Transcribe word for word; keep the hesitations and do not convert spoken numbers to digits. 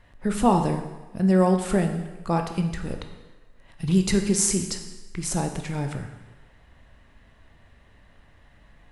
Her father and their old friend got into it, and he took his seat beside the driver.